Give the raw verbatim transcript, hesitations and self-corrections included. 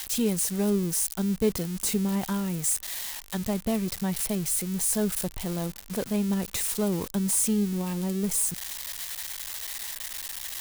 Tears rose unbidden to my eyes, and I buried my face in the sofa pillow that they might flow unseen while I listened.